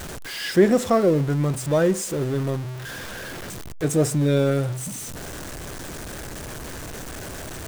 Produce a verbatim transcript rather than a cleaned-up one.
Schwere Frage, aber wenn man es weiß, also wenn man etwas eine